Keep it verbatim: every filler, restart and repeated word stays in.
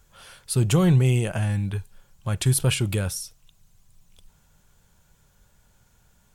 So join me and my two special guests